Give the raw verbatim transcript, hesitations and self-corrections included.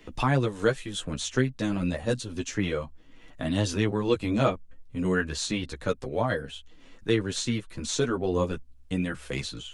The pile of refuse went straight down on the heads of the trio, and as they were looking up, in order to see to cut the wires, they received considerable of it in their faces.